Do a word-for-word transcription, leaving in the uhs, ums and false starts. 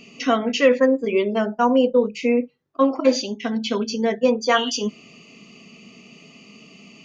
成是分子云的高密度区，崩溃形成球形的电浆形